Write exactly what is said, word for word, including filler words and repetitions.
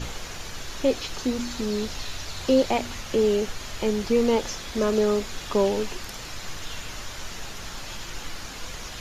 H T C, A X A, and Dumex Mamil Gold.